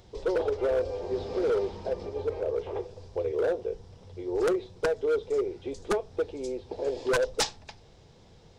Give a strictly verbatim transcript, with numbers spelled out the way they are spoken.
Told the ground his skills acting as a parachute. When he landed, he raced back to his cage. He dropped the keys and grabbed the